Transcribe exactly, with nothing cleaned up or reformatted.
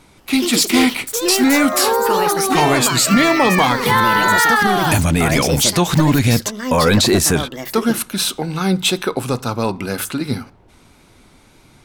Kindjes, kijk, het sneeuwt. Ga eens een sneeuwman maken. En wanneer je ons toch nodig hebt, Orange is er. Toch even online checken of dat daar wel blijft liggen.